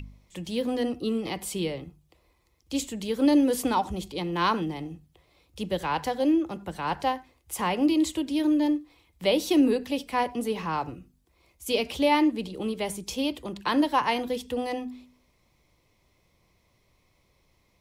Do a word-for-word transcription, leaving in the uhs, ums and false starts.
Studierenden ihnen erzählen. Die Studierenden müssen auch nicht ihren Namen nennen. Die Beraterinnen und Berater zeigen den Studierenden, welche Möglichkeiten sie haben. Sie erklären, wie die Universität und andere Einrichtungen